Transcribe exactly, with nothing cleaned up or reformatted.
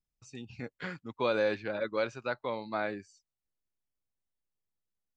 assim, no colégio. Aí agora você tá como? Mais.